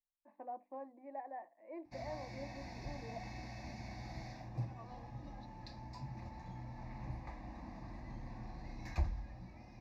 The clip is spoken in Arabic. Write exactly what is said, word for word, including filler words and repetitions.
في الأطفال دي، لا لا، ايه الكآبة دي؟ انتوا بتقولوا بقى. والله بس انا